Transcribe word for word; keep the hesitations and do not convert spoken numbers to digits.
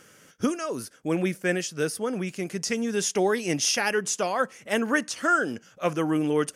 Who knows, when we finish this one, we can continue the story in Shattered Star and Return of the Rune Lords,